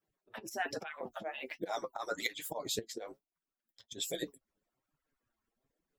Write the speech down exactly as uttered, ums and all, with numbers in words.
concerned about Craig. I'm, I'm at the age of forty-six now. Just finished.